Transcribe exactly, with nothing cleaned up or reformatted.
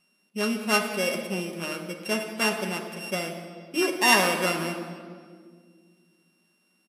Young prostrate attained her and was just fast enough to say, "You are a Roman."